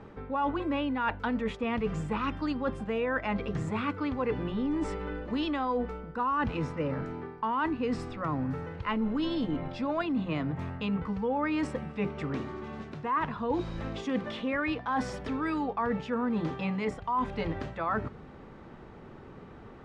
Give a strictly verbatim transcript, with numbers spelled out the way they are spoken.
While we may not understand exactly what's there and exactly what it means, we know God is there on His throne, and we join Him in glorious victory. That hope should carry us through our journey in this often dark